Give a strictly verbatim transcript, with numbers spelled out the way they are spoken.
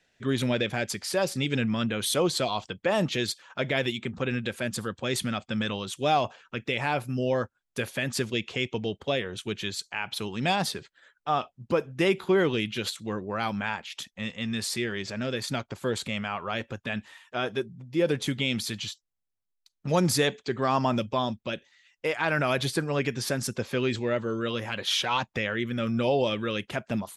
The reason why they've had success, and even Edmundo Sosa off the bench, is a guy that you can put in a defensive replacement up the middle as well. Like, they have more defensively capable players, which is absolutely massive. Uh, but they clearly just were, were outmatched in, in this series. I know they snuck the first game out, right? But then uh, the, the other two games, to just one zip, DeGrom on the bump. But it, I don't know. I just didn't really get the sense that the Phillies were ever really had a shot there, even though Nola really kept them